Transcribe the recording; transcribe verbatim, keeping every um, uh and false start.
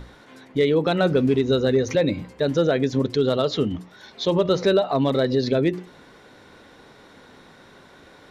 या युवकांना गंभीर इजा झाली असल्याने त्यांचा जागीच मृत्यू झाला असून सोबत असलेला अमर राजेश गावित